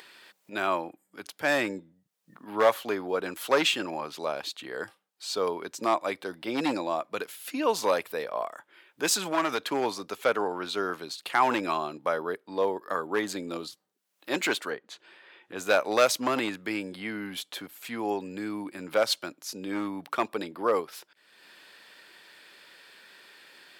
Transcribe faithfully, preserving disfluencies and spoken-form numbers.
Now, it's paying roughly what inflation was last year, so it's not like they're gaining a lot, but it feels like they are. This is one of the tools that the Federal Reserve is counting on by ra- low, or raising those interest rates, is that less money is being used to fuel new investments, new company growth.